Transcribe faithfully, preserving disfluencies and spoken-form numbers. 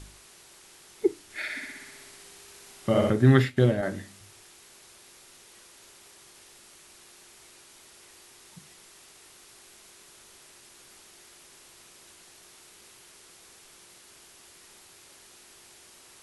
ف- فدي مشكلة يعني.